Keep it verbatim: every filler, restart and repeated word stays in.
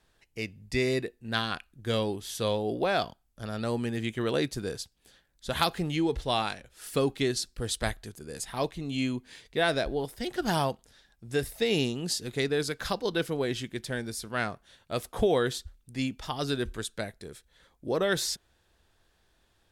It did not go so well. And I know many of you can relate to this. So how can you apply focus perspective to this? How can you get out of that? Well, think about the things, okay? There's a couple of different ways you could turn this around. Of course, the positive perspective. What are